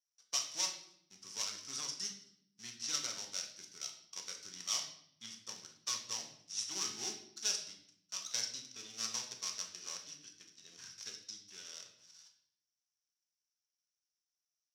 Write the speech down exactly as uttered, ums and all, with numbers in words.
Parfois, on peut voir les choses ainsi, mais bien davantage que cela. Quant à Tolima, il semble un temps, disons le mot, classique. Alors classique, Tolima, non, c'est pas un terme péjoratif, parce que le cinéma classique... Euh...